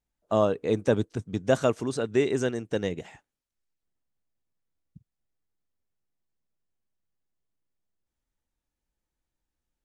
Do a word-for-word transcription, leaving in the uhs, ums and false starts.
اه انت بت... بتدخل فلوس قد ايه، اذا انت ناجح.